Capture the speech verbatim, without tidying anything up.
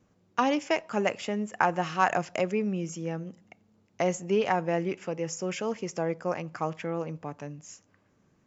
Artifact collections are the heart of every museum as they are valued for their social historical and cultural importance